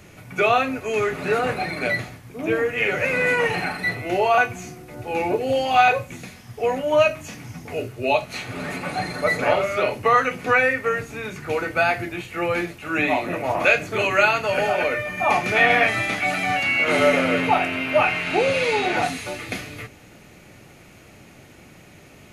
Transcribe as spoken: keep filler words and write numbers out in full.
Done or done? Dirty or what? Or what? Or what? Or what? Also, bird of prey versus quarterback who destroys dreams. Oh, come on. Let's go around the horn. Oh, man. Uh, what? What? Woo!